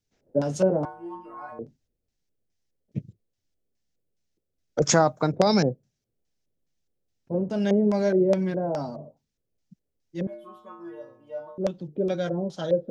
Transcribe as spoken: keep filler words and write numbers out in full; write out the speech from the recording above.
राजा राममोहन राय। अच्छा, आप कंफर्म है? कौन तो नहीं, मगर ये मेरा ये मैं चूज कर दूं या, या मतलब तुक्के लगा रहा हूँ शायद।